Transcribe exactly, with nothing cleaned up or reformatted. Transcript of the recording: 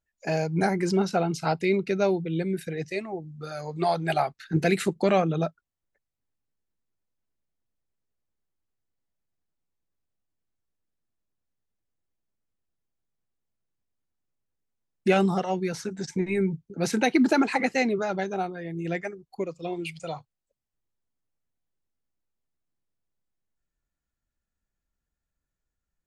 آه، بنحجز مثلا ساعتين كده وبنلم فرقتين وب... وبنقعد نلعب. انت ليك في الكرة ولا لا؟ يا نهار ابيض، ست سنين! بس انت اكيد بتعمل حاجة تاني بقى بعيدا عن يعني الى جانب الكورة طالما مش بتلعب.